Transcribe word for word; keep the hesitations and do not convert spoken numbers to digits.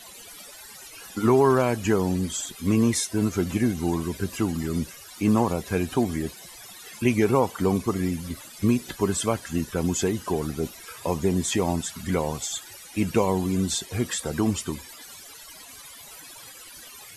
Laura Jones, ministern för gruvor och petroleum i norra territoriet, ligger raklång på rygg mitt på det svartvita mosaikgolvet av venetianskt glas i Darwins högsta domstol.